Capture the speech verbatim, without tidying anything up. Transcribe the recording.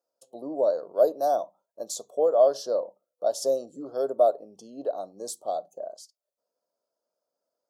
Blue Wire right now and support our show by saying you heard about Indeed on this podcast.